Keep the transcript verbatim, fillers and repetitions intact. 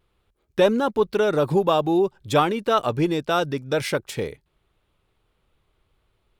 તેમના પુત્ર રઘુ બાબુ જાણીતા અભિનેતા દિગ્દર્શક છે.